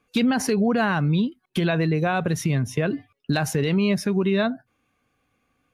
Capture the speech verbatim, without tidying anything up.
¿quién me asegura a mí que la delegada presidencial, la Seremi de Seguridad,